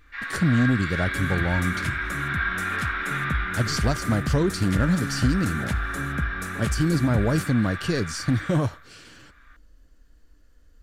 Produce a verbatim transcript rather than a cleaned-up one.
community that I can belong to. I just left my pro team. I don't have a team anymore. My team is my wife and my kids.